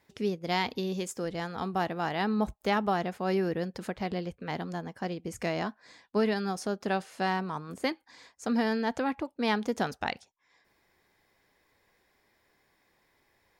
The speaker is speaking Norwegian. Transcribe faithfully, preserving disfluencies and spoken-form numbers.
Videre i historien om Bare Vare måtte jeg bare få Jorunn til å fortelle litt mer om denne karibiske øya, hvor hun også traff mannen sin, som hun etter hvert tok med hjem til Tønsberg.